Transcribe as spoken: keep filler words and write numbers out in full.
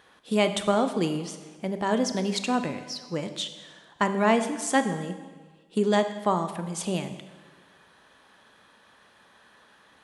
He had twelve leaves and about as many strawberries, which, on rising suddenly, he let fall from his hand.